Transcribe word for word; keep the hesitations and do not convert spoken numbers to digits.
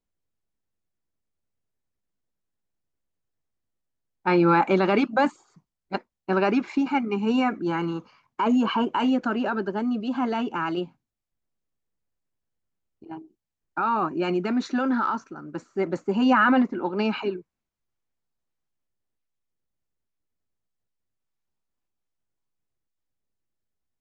ايوه، الغريب بس الغريب فيها ان هي يعني اي حاجه، اي طريقه بتغني بيها لايقه عليها. يعني اه يعني ده مش لونها اصلا، بس بس هي عملت الاغنيه حلو.